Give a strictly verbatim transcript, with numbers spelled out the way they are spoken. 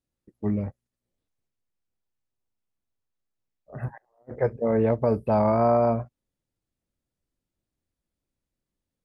Hola. Que todavía faltaba